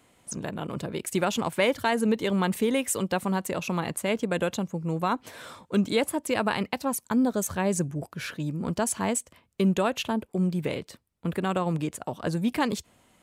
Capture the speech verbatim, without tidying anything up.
Ländern unterwegs. Die war schon auf Weltreise mit ihrem Mann Felix und davon hat sie auch schon mal erzählt hier bei Deutschlandfunk Nova. Und jetzt hat sie aber ein etwas anderes Reisebuch geschrieben und das heißt In Deutschland um die Welt. Und genau darum geht es auch. Also wie kann ich